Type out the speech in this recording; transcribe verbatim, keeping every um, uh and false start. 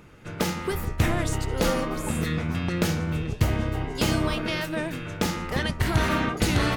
With pursed lips, you ain't never gonna come to